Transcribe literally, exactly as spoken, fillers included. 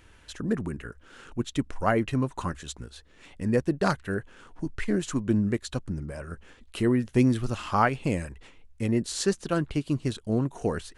Mister Midwinter, which deprived him of consciousness, and that the doctor, who appears to have been mixed up in the matter, carried things with a high hand, and insisted on taking his own course